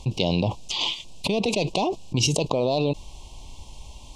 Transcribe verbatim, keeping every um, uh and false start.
Entiendo. Fíjate que acá me hiciste acordar